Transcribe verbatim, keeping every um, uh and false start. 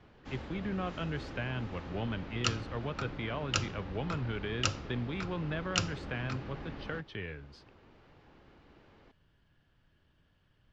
If we do not understand what woman is or what the theology of womanhood is, then we will never understand what the church is.